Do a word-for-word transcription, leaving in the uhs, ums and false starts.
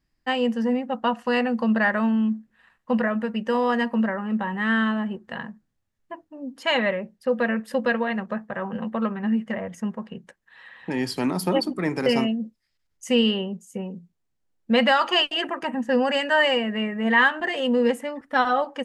Y entonces mis papás fueron, compraron, compraron pepitonas, compraron empanadas y tal. Chévere, súper, súper bueno, pues para uno por lo menos distraerse un poquito. Sí, suena, suena súper interesante. Este, sí, sí. Me tengo que ir porque me estoy muriendo de, de- del hambre y me hubiese gustado que